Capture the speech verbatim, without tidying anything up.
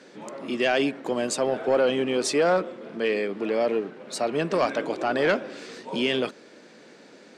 Y de ahí comenzamos por Avenida Universidad, eh, Boulevard Sarmiento hasta Costanera, y en los